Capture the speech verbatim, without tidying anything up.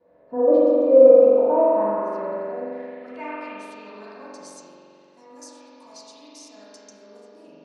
I wish to deal with you quite unreservedly. Without concealment or deceit, I must request you, sir, to deal with me.